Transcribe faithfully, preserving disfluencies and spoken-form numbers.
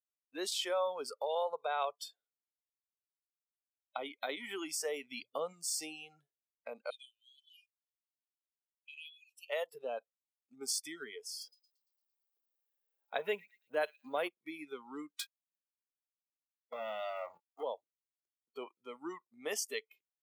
This show is all about, I, I usually say, the unseen, and uh, add to that, mysterious. I think that might be the root, uh, well, the the root mystic